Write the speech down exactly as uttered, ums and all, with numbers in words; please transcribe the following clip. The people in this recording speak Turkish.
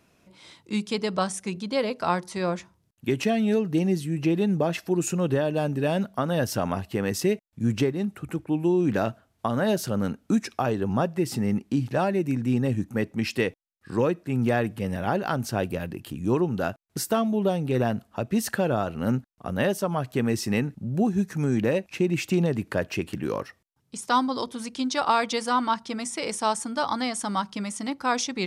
Ülkede baskı giderek artıyor. Geçen yıl Deniz Yücel'in başvurusunu değerlendiren Anayasa Mahkemesi, Yücel'in tutukluluğuyla anayasanın üç ayrı maddesinin ihlal edildiğine hükmetmişti. Reutlinger General Anzeiger'deki yorumda İstanbul'dan gelen hapis kararının Anayasa Mahkemesi'nin bu hükmüyle çeliştiğine dikkat çekiliyor. İstanbul otuz ikinci Ağır Ceza Mahkemesi esasında Anayasa Mahkemesi'ne karşı bir